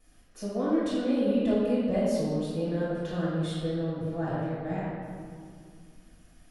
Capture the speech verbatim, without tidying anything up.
So wonder to me, you don't get bed sores the amount of time you spend on the flat of your back.